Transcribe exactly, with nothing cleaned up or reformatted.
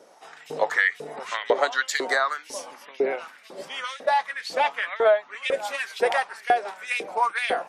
Okay, um, one hundred ten gallons? Yeah. Steve, I'll be back in a second. All right. When you get a chance, check out this guy's V eight Corvair.